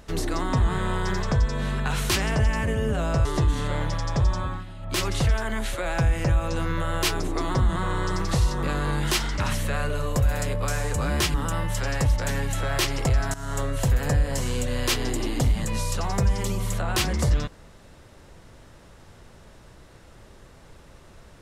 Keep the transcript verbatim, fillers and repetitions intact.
It's gone. I fell out of love. You're trying to right all of my wrongs, yeah. I fell away, wait, wait. I'm fade, fade, fade, yeah, I'm fading. So many thoughts in